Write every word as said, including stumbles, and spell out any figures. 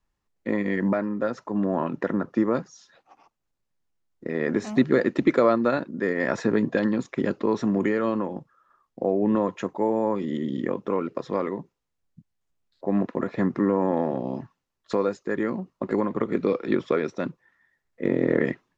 eh, bandas como alternativas, eh, de esa Mm. típica, típica banda de hace veinte años que ya todos se murieron o, o uno chocó y otro le pasó algo, como por ejemplo Soda Stereo, aunque bueno, creo que to- ellos todavía están. Eh,